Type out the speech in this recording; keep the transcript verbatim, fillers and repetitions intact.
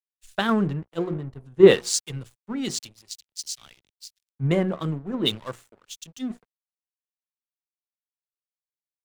found an element of this in the freest existing societies. Men unwilling are forced to do things.